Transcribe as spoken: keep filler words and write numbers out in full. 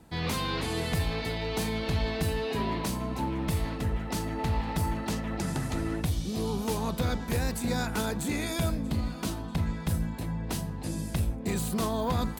Ну вот опять я один, и снова